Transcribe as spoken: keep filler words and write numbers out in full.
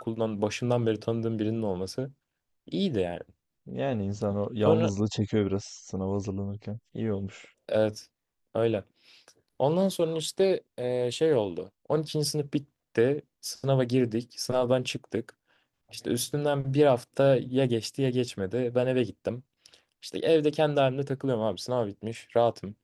okuldan başından beri tanıdığım birinin olması iyiydi yani. Yani insan o Sonra yalnızlığı çekiyor biraz sınava hazırlanırken. İyi olmuş. evet, öyle. Ondan sonra işte eee, şey oldu. on ikinci sınıf bitti. Sınava girdik. Sınavdan çıktık. İşte üstünden bir hafta ya geçti ya geçmedi. Ben eve gittim. İşte evde kendi halimde takılıyorum abi. Sınav bitmiş. Rahatım.